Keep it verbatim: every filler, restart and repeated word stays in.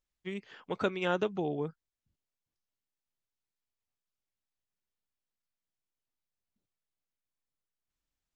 uma caminhada boa.